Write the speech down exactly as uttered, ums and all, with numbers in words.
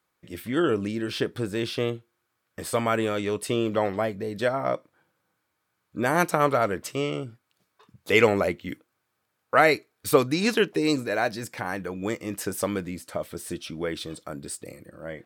If you're a leadership position and somebody on your team don't like their job, nine times out of ten, they don't like you, right? So these are things that I just kind of went into some of these tougher situations understanding, right?